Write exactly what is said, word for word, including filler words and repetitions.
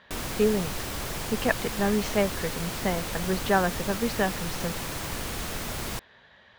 Feeling it, he kept it very sacred and safe, and was jealous of every circumstance.